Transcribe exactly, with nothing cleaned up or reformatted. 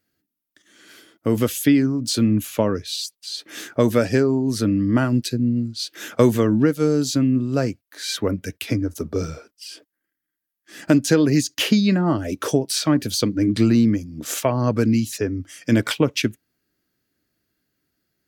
Over fields and forests, over hills and mountains, over rivers and lakes went the king of the birds, until his keen eye caught sight of something gleaming far beneath him in a clutch of